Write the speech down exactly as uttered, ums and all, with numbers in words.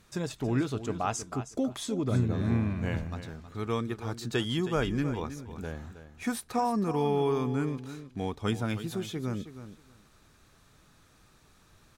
에스엔에스에 올렸었죠. 마스크 꼭 쓰고 다니라고. 음, 네. 맞아요. 그런 게 다 진짜 이유가 있는 것 같습니다. 네. 휴스턴으로는 뭐 더 이상의 희소식은